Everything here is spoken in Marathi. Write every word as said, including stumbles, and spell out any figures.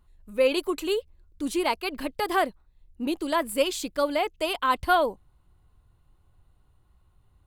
वेडी कुठली, तुझी रॅकेट घट्ट धर. मी तुला जे शिकवलंय ते आठव.